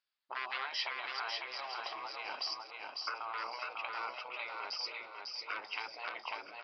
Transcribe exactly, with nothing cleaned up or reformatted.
واقعا شگفت‌انگیز و متعالی است. علاقه‌مون که در طول این مسیر حرکت نمی‌کنه.